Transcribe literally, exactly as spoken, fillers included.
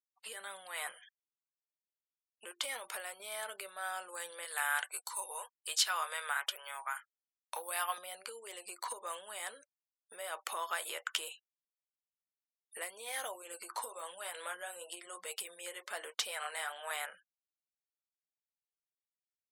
gin angwen lutino pa lanyero gimaro lweny me lar kikobo i cawa me mato nyuka oweko mingi owilo kikobo angwen me apoka itgi lanyero owilo kikobo angwen ma rangigi lube ki miti pa lutinone angwen